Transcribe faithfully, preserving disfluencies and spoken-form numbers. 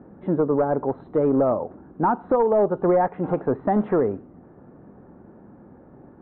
of the radical stay low. Not so low that the reaction takes a century